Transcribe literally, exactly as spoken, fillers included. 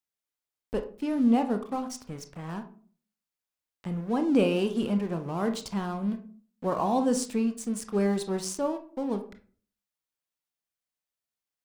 But fear never crossed his path. And one day he entered a large town where all the streets and squares were so full of